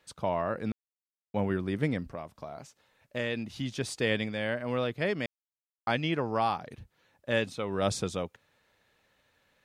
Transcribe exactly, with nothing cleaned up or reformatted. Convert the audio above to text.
his car in the, when we were leaving improv class, and he's just standing there, and we're like, hey, man, I need a ride. And so Russ says, okay.